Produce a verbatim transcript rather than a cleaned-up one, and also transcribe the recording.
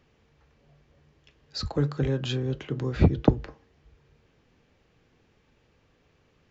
сколько лет живет любовь ютуб